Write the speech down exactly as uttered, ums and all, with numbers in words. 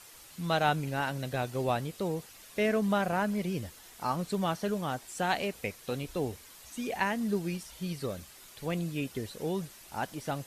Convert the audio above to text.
Marami nga ang nagagawa nito pero marami rin ang sumasalungat sa epekto nito. Si Ann Louise Hizon, twenty-eight years old at isang